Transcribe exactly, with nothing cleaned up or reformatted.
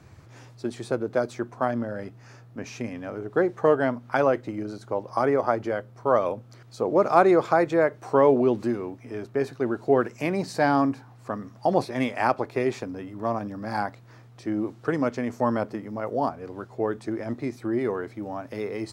since you said that that's your primary machine. Now, there's a great program I like to use. It's called Audio Hijack Pro. So what Audio Hijack Pro will do is basically record any sound from almost any application that you run on your Mac to pretty much any format that you might want. It'll record to M P three, or if you want A A